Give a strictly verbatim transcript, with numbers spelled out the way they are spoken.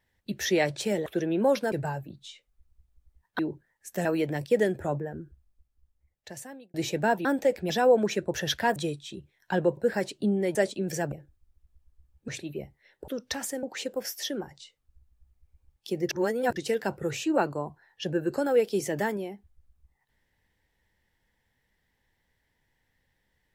i przyjaciele, którymi można się bawić. Starał jednak jeden problem. Czasami, gdy się bawił, Antek mierzało mu się poprzeszkadzać dzieci albo pychać inne, dać im w zabawie. Myśliwie, tu czasem mógł się powstrzymać. Kiedy nauczycielka prosiła go, żeby wykonał jakieś zadanie,